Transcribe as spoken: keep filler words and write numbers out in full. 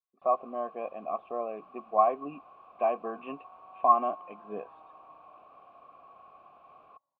South America, and Australia, the widely divergent fauna exists.